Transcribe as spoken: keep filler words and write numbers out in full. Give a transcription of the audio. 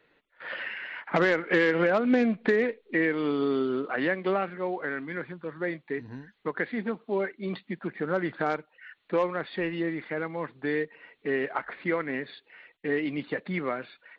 A ver, eh, realmente el, allá en Glasgow, en el mil novecientos veinte, uh-huh. lo que se hizo fue institucionalizar toda una serie, dijéramos, de eh, acciones, eh, iniciativas